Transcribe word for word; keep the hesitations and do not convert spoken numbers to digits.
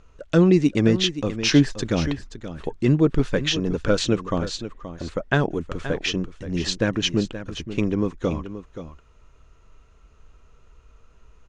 only the image only the of image truth, of to guide, truth to guide, for inward perfection in the person of Christ, of Christ and for outward for perfection, outward perfection in the establishment, in the establishment of the kingdom of God. Of God.